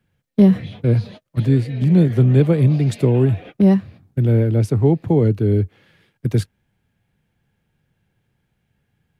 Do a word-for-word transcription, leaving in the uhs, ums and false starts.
Ja. Ja. Og det ligner The Never Ending Story. Ja. Men lad, lad os da håbe på, at, øh, at der